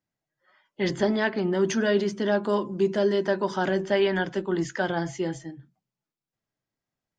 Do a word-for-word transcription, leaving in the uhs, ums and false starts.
Ertzainak Indautxura iristerako bi taldeetako jarraitzaileen arteko liskarra hasia zen.